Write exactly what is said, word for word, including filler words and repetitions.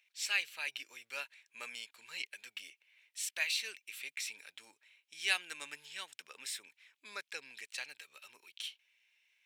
Sci-Fi-ꯒꯤ ꯑꯣꯏꯕ ꯃꯃꯤ ꯀꯨꯝꯍꯩ ꯑꯗꯨꯒꯤ ꯁ꯭ꯄꯦꯁꯤꯑꯦꯜ ꯏꯐꯦꯛꯁꯤꯡ ꯑꯗꯨ ꯌꯥꯝꯅ ꯃꯃꯜ ꯌꯥꯎꯗꯕ ꯑꯃꯁꯨꯡ ꯃꯇꯝꯒ ꯆꯥꯟꯅꯗꯕ ꯑꯃ ꯑꯣꯏꯈꯤ꯫